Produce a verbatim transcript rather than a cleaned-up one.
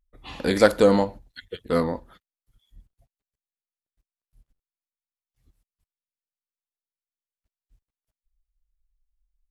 Exactement. Exactement.